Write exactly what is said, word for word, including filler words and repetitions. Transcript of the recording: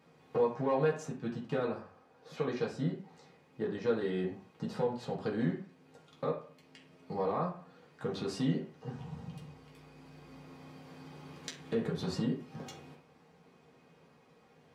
On va pouvoir mettre ces petites cales sur les châssis. Il y a déjà des petites formes qui sont prévues. Hop, voilà, comme ceci. Et comme ceci.